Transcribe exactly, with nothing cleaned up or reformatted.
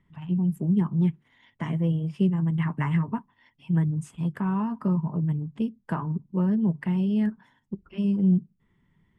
Bạn không phủ nhận nha. Tại vì khi mà mình học đại học á, thì mình sẽ có cơ hội mình tiếp cận với một cái, một cái